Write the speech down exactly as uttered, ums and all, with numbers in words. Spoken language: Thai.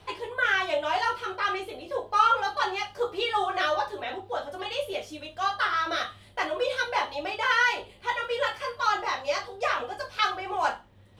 ขึ้นมาอย่างน้อยเราทำตามในสิ่งที่ถูกต้องแล้วตอนนี้คือพี่รู้นะว่าถึงแม้ผู้ป่วยเขาจะไม่ได้เสียชีวิตก็ตามอ่ะแต่น้องบี้ทำแบบนี้ไม่ได้ถ้าน้องบี้รัดขั้นตอนแบบนี้ทุกอย่างมันก็จะพังไปหมด